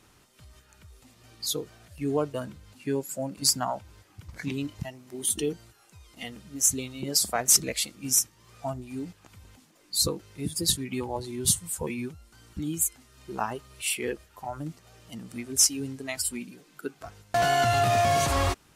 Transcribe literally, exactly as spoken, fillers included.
So you are done. Your phone is now clean and boosted, and miscellaneous file selection is on you. So if this video was useful for you, please like, share, comment, and we will see you in the next video. Goodbye.